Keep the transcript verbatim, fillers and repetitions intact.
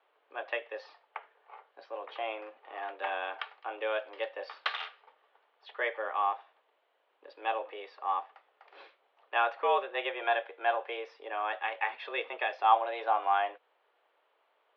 I'm going to take this this little chain and uh, undo it and get this scraper off, this metal piece off. Now it's cool that they give you a metal piece. You know, I, I actually think I saw one of these online.